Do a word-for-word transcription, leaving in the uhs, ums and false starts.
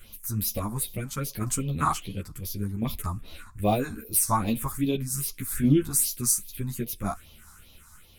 diesem Star Wars Franchise ganz schön den Arsch gerettet, was sie da gemacht haben. Weil es war einfach wieder dieses Gefühl, das, das finde ich jetzt bei